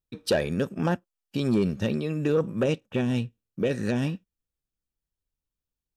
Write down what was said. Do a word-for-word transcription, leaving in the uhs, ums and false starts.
chảy nước mắt khi nhìn thấy những đứa bé trai, bé gái